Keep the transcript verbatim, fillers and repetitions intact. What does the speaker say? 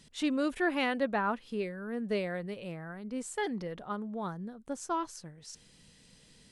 She moved her hand about here and there in the air and descended on one of the saucers.